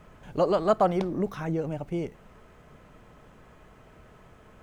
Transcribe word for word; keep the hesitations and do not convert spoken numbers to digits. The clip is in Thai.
แล้วแล้วตอนนี้ลูกค้าเยอะไหมครับพี่